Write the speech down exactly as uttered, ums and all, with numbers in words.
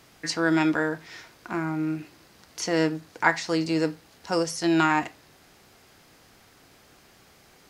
To remember um, to actually do the post and not